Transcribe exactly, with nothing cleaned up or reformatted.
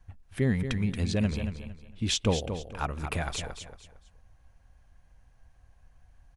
Fearing to meet his enemy, he stole out of the castle.